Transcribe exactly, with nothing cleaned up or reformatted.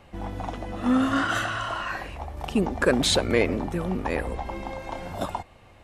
Che incansament, Déu meu.